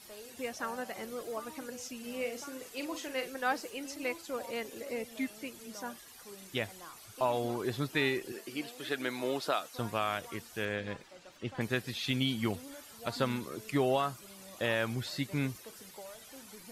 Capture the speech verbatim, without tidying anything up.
bliver savner det andet ord, hvad kan man sige, sådan emotionel, men også intellektuel øh, dybde i sig. Ja, og jeg synes, det er helt specielt med Mozart, som var et, øh, et fantastisk geni jo, og som gjorde øh, musikken